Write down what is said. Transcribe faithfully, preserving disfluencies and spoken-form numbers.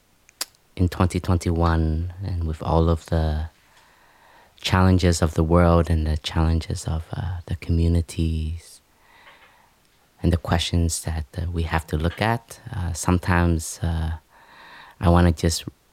in twenty twenty-one, and with all of the challenges of the world and the challenges of uh, the communities and the questions that uh, we have to look at, uh, sometimes uh, I want to just